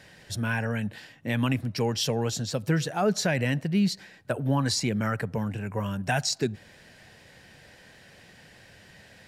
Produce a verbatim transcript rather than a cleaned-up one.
Matter and uh, money from George Soros and stuff. There's outside entities that want to see America burned to the ground. That's the